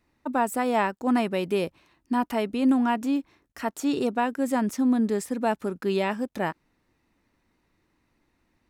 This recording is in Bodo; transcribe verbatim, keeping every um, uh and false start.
हाबा जाया गनायबायदे नाथाय बे नङादि खाथि एबा गोजान सोमोन्दो सोरबाफोर गैया होत्रा.